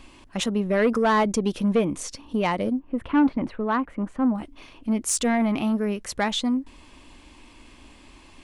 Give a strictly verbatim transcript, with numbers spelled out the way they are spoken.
"I shall be very glad to be convinced," he added, his countenance relaxing somewhat in its stern and angry expression.